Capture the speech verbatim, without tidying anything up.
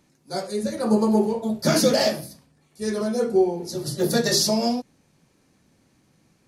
Ou quand je rêve, je fais des sons